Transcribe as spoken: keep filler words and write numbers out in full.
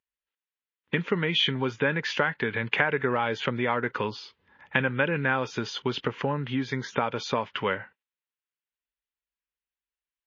Information was then extracted and categorized from the articles, and a meta-analysis was performed using Stata software.